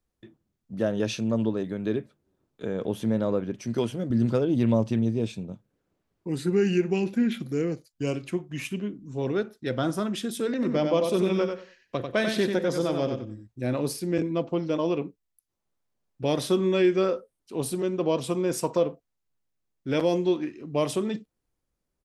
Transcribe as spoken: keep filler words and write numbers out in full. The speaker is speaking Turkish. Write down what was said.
yani yaşından dolayı gönderip e, Osimhen'i alabilir. Çünkü Osimhen bildiğim kadarıyla yirmi altı yirmi yedi yaşında. Osimhen yirmi altı yaşında, evet. Yani çok güçlü bir forvet. Ya ben sana bir şey söyleyeyim mi? Ben, ben Barcelona'yla bak, bak ben şey, şey takasına vardım. Yani Osimhen'i Napoli'den alırım. Barcelona'yı da Osimhen'i de Barcelona'ya satarım. Lewandowski Barcelona'yı